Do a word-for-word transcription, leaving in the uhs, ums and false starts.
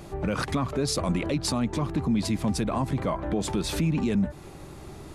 Rig klagtes aan die Uitsaai Klagtekommissie van Suid-Afrika, posbus vier een